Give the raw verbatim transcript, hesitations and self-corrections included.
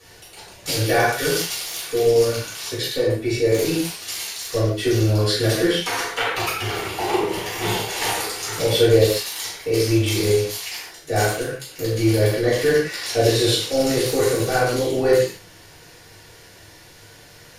adapter for six ten P C I E from two Molex connectors. Also get a V G A adapter, a D V I connector. Uh, this is only of course compatible with